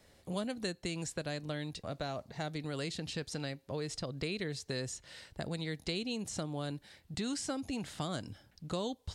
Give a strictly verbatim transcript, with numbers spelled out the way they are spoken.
One of the things that I learned about having relationships, and I always tell daters this, that when you're dating someone, do something fun. Go